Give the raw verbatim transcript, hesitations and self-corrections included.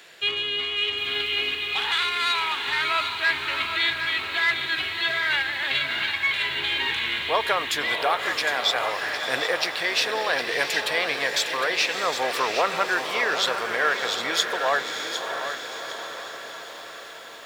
Welcome to the Doctor Jazz Hour, an educational and entertaining exploration of over one hundred years of America's musical art.